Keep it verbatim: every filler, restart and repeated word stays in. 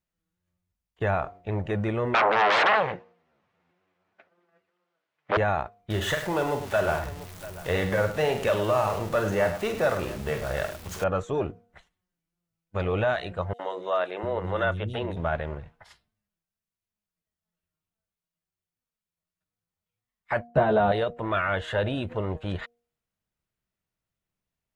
क्या इनके दिलों में है? या ये शक में मुब्तला है? या ये डरते हैं कि अल्लाह उन पर ज्यादती कर देगा या उसका रसूल? बल उलाइका हुमुज़ ज़ालिमून, मुनाफिकीन के बारे में। हत्ता ला यत्मअ शरीफुन फी